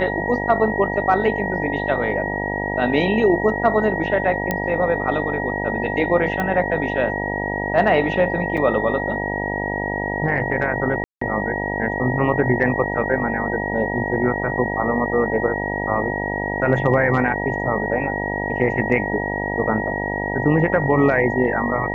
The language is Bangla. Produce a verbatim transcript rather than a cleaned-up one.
উপস্থাপন করতে পারলেই কিন্তু জিনিসটা হয়ে গেল। মেইনলি উপস্থাপনের বিষয়টা কিন্তু এভাবে ভালো করে করতে হবে, যে ডেকোরেশনের একটা বিষয় আছে, তাই না? এই বিষয়ে তুমি কি বলো, বলো তো? হ্যাঁ, সেটা আসলে করতে হবে। হ্যাঁ, সুন্দর মতো ডিজাইন করতে হবে, মানে আমাদের ইন্টেরিয়রটা খুব ভালো মতো ডেকোরেট করতে হবে, তাহলে সবাই মানে আকৃষ্ট হবে, তাই না? এসে এসে দেখবে দোকানটা। তো তুমি যেটা বললা, এই যে আমরা